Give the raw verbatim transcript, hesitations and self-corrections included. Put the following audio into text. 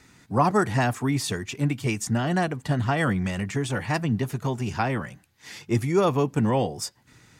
Robert Half research indicates nine out of ten hiring managers are having difficulty hiring. If you have open roles,